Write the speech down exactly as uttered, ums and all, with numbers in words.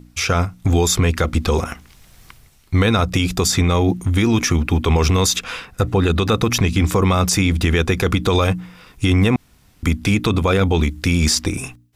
v ôsmej kapitole. Mená týchto synov vylúčujú túto možnosť a podľa dodatočných informácií v deviatej kapitole je nemožné, aby títo dvaja boli tí istí.